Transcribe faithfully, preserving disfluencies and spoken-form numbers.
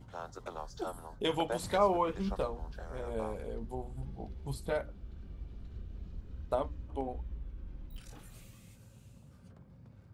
Eu vou buscar hoje, então. É, eu vou, vou buscar... Tá bom.